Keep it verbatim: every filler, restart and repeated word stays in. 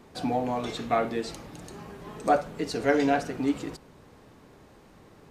Small knowledge about this, but it's a very nice technique. It's